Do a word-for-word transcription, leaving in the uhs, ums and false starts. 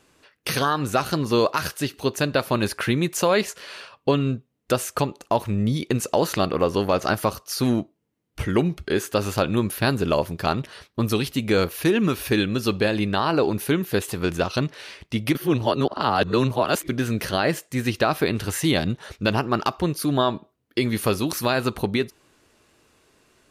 Kram-Sachen, so achtzig Prozent davon ist Creamy-Zeugs und das kommt auch nie ins Ausland oder so, weil es einfach zu plump ist, dass es halt nur im Fernsehen laufen kann. Und so richtige Filme, Filme, so Berlinale und Filmfestival-Sachen, die gibt es nur für diesen Kreis, die sich dafür interessieren. Und dann hat man ab und zu mal irgendwie versuchsweise probiert,